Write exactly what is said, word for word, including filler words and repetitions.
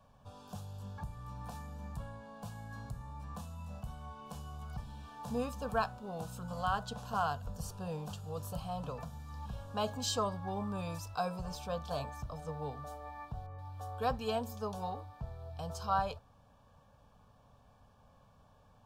Move the wrap wool from the larger part of the spoon towards the handle, making sure the wool moves over the thread length of the wool. Grab the ends of the wool and tie